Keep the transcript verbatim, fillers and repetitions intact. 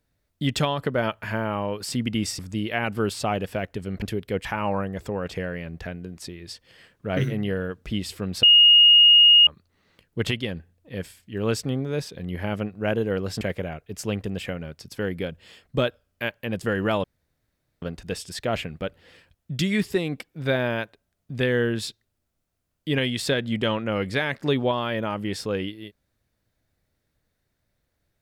You talk about how C B D C, the adverse side effect of into it, go towering authoritarian tendencies, right? Mm-hmm. In your piece from, um, which again, if you're listening to this and you haven't read it or listened, check it out. It's linked in the show notes. It's very good, but and it's very relevant to this discussion. But do you think that there's, you know, you said you don't know exactly why, and obviously